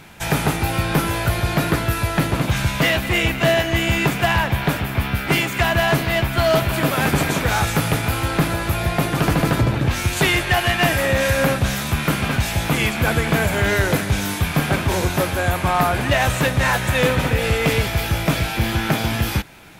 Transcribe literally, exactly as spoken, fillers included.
If he believes that, he's got a little too much trust. She's nothing to him, he's nothing to her, and both of them are less than that to me.